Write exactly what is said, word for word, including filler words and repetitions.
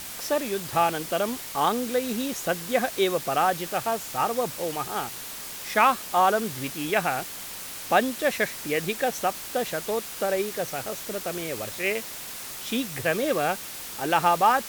बक्सर् युद्धानन्तरम् आङ्ग्लैः सद्यः एव पराजितः सार्वभौमः शाह् आलम् द्वितीयः पञ्चषष्ट्यधिकसप्तशतोत्तरैकसहस्रतमे वर्षे शीघ्रमेव अल्लाहाबाद्